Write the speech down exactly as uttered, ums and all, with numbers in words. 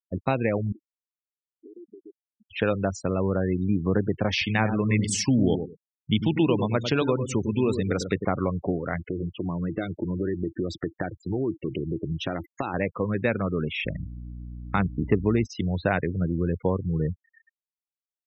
Il padre ha un Marcello andasse a lavorare lì, vorrebbe trascinarlo nel suo di futuro, ma Marcello Gori il suo futuro sembra aspettarlo ancora, anche se insomma a un'età in cui uno dovrebbe più aspettarsi molto, dovrebbe cominciare a fare, ecco, un eterno adolescente. Anzi, se volessimo usare una di quelle formule